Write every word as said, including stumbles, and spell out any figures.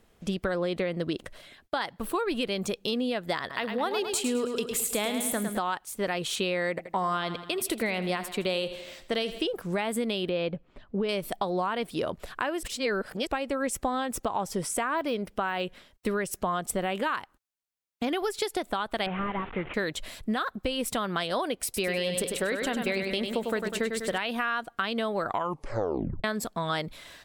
deeper later in the week. But before we get into any of that, I, I wanted, wanted to extend some thoughts that I shared on Instagram yesterday that I think resonated with a lot of you. I was encouraged by the response, but also saddened by the response that I got. And it was just a thought that I had after church, not based on my own experience at church. I'm very thankful for the church that I have. I know where our hands on